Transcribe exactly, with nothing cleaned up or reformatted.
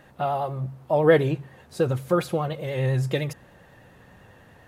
um, already. So the first one is getting